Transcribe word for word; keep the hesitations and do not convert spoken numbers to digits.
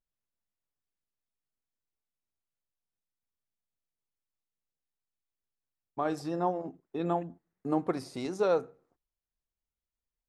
Mas e não, e não, não precisa.